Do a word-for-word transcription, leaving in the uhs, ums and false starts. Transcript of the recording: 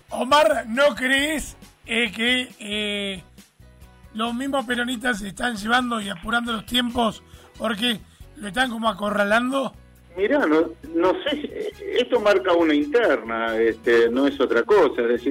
Omar, ¿no crees eh, que eh, los mismos peronistas se están llevando y apurando los tiempos porque lo están como acorralando? Mirá, no, no sé, esto marca una interna, este, no es otra cosa, es decir,